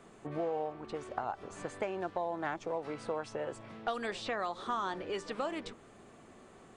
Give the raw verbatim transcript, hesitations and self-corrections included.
wool, which is uh, sustainable natural resources. Owner Cheryl Hahn is devoted to